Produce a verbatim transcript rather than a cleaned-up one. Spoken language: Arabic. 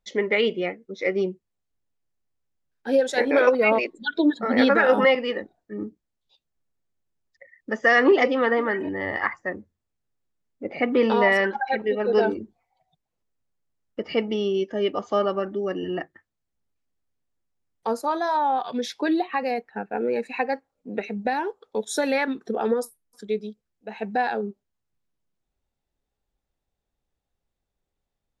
مش من بعيد يعني، مش قديم. هي مش قديمة يعتبر قوي، أغنية اه جديدة. برضه مش اه جديدة، يعتبر اه. أغنية جديدة. مم. بس الأغاني القديمة دايما آه، أحسن. بتحبي ال اه فانا بتحبي بحب برضو كده. ال... بتحبي طيب أصالة برضو ولا لأ؟ أصالة مش كل حاجاتها فاهمة، يعني في حاجات بحبها وخصوصا اللي هي بتبقى مصري دي بحبها قوي.